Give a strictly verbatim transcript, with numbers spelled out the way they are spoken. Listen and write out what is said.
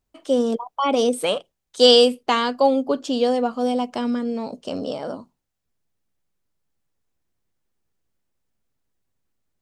Que él aparece, que está con un cuchillo debajo de la cama, no, qué miedo.